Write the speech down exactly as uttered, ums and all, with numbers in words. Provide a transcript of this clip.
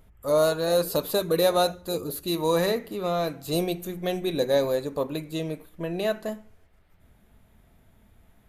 और सबसे बढ़िया बात उसकी वो है कि वहाँ जिम इक्विपमेंट भी लगाए हुए हैं, जो पब्लिक जिम इक्विपमेंट नहीं आते हैं।